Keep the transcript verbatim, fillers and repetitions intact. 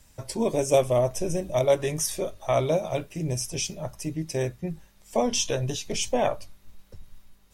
Naturreservate sind allerdings für alle alpinistischen Aktivitäten vollständig gesperrt.